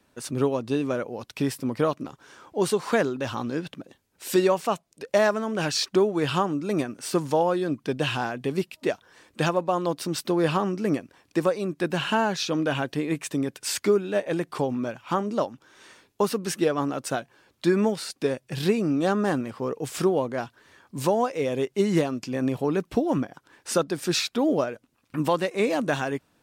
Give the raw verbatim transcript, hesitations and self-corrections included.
som rådgivare åt Kristdemokraterna. Och så skällde han ut mig. För jag fatt, även om det här stod i handlingen så var ju inte det här det viktiga. Det här var bara något som stod i handlingen. Det var inte det här som det här till rikstinget skulle eller kommer handla om. Och så beskrev han att så här, du måste ringa människor och fråga vad är det egentligen ni håller på med? Så att du förstår vad det är det här